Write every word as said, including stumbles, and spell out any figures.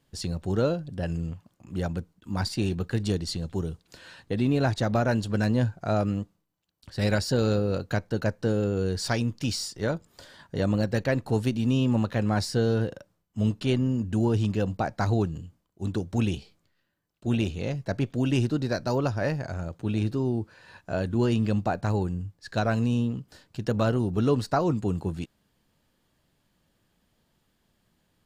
Singapura dan yang ber, masih bekerja di Singapura. Jadi inilah cabaran sebenarnya. Um, saya rasa kata-kata saintis ya yang mengatakan COVID ini memakan masa mungkin dua hingga empat tahun untuk pulih. Pulih eh tapi pulih itu dia tak tahulah eh uh, pulih itu uh, dua hingga empat tahun. Sekarang ni kita baru belum setahun pun COVID.